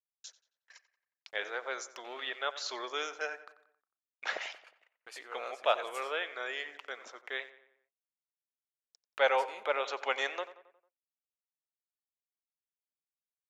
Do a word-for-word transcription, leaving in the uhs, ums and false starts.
Ese pues estuvo bien absurdo, esa... Pues sí, ¿cómo sí, pasó, verdad? Y nadie pensó que... Pero, ¿sí? pero suponiendo...